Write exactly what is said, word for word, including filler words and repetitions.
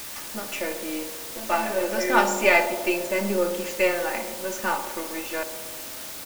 Not charity, but those kind of C I P things, then they will give them like those kind of provision.